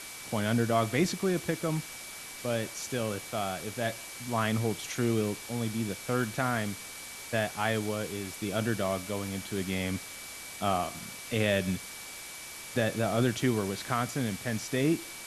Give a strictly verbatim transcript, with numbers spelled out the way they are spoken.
point underdog, basically a pick 'em. But still, if uh, if that line holds true, it'll only be the third time that Iowa is the underdog going into a game, um, and that the other two were Wisconsin and Penn State.